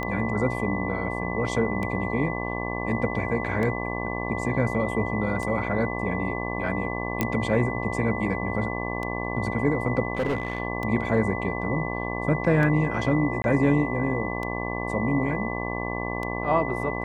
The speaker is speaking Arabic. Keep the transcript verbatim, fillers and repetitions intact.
يعني انت بالذات في ال- في الورشه الميكانيكيه، انت بتحتاج حاجات تمسكها سواء سخنه سواء حاجات يعني يعني انت مش عايز تمسكها بايدك، ما ينفعش تمسكها في ايدك، فانت بتضطر تجيب حاجه زي كده. تمام. فانت يعني عشان انت عايز يعني يعني تصممه يعني. اه بالظبط.